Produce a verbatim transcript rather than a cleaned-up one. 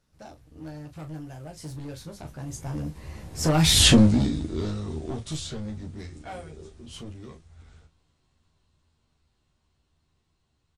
problemler var. Siz biliyorsunuz Afganistan'ın savaş... Şimdi e, otuz sene gibi evet. e, soruyor.